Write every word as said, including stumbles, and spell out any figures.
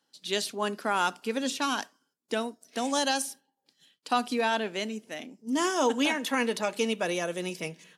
just one crop. Give it a shot. Don't don't let us talk you out of anything. No, we aren't trying to talk anybody out of anything.